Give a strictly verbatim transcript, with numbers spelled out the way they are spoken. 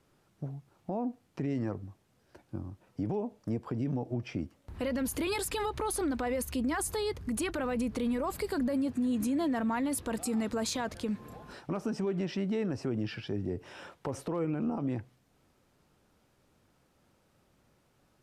Он тренер. Его необходимо учить. Рядом с тренерским вопросом на повестке дня стоит, где проводить тренировки, когда нет ни единой нормальной спортивной площадки. У нас на сегодняшний день, на сегодняшний день построены нами